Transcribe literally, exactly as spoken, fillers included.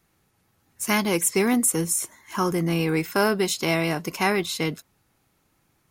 Santa Experiences, held in a refurbished area of the carriage shed.